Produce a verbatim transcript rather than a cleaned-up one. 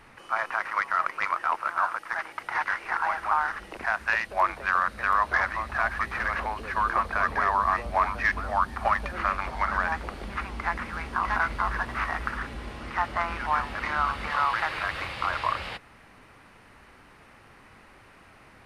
I have taxiway Charlie, Lima, Alpha, Alpha six. Ready to taxi here, I F R. Cass eight, one zero zero, heavy, taxi two and hold short contact tower on one two four point seven when ready. Team taxiway Alpha, Alpha six. Cass eight, one zero zero, heavy, I F R.